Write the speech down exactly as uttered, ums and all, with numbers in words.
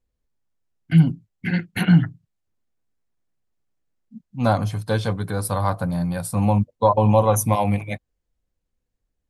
لا ما شفتهاش قبل كده صراحة، يعني اصلا الموضوع اول مرة اسمعه منك.